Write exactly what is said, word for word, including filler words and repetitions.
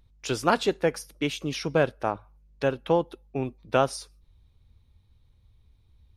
Czy znacie tekst pieśni Schuberta „Der Tod und das